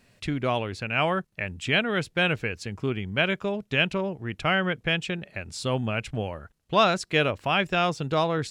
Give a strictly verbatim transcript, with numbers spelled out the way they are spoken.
two dollars an hour, and generous benefits including medical, dental, retirement pension, and so much more. Plus, get a five thousand dollars